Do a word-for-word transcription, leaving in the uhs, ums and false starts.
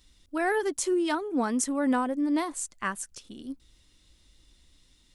"Where are the two young ones who are not in the nest?" asked he.